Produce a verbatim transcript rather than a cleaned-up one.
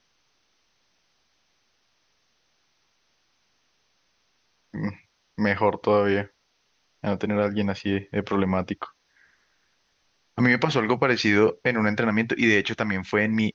Mm, Mejor todavía, a no tener a alguien así de, de problemático. A mí me pasó algo parecido en un entrenamiento y de hecho también fue en mi